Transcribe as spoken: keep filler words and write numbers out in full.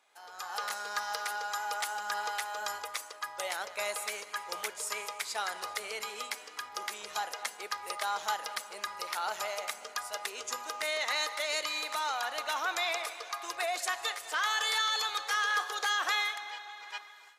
बयां कैसे वो मुझसे शान तेरी, तू ही हर इब्तिदा हर इंतहा है। सभी झुकते हैं तेरी बारगाह में, तू बेशक सारे आलम का खुदा है।